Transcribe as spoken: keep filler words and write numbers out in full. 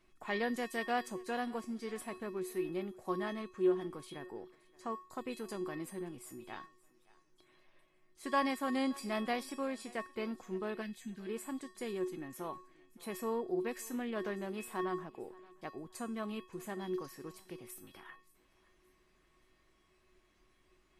관련 자자가 적절한 것인지를 살펴볼 수 있는 권한을 부여한 것이라고 첫 커비 조정관은 설명했습니다. 수단에서는 지난달 십오일 시작된 군벌 간 충돌이 삼 주째 이어지면서 최소 오백이십팔 명이 사망하고 약 오천 명이 부상한 것으로 집계됐습니다.